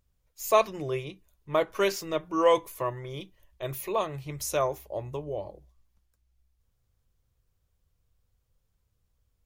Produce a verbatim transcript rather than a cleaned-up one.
Suddenly my prisoner broke from me and flung himself on the wall.